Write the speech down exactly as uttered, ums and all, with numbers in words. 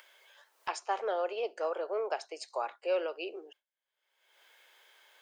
Aztarna horiek gaur egun Gasteizko Arkeologi